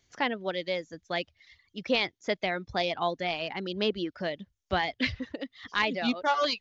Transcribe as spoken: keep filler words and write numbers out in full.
It's kind of what it is. It's like you can't sit there and play it all day. I mean, maybe you could, but I don't. You probably